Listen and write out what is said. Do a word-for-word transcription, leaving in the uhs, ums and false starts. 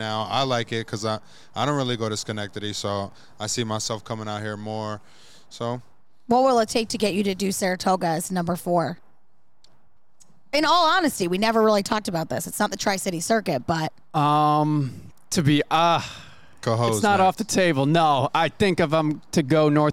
now. I like it because I, I don't really go to Schenectady, so I see myself coming out here more. So, what will it take to get you to do Saratoga as number four? In all honesty, we never really talked about this. It's not the Tri-City Circuit, but um, to be uh, it's not next. Off the table. No, I think if I'm to go North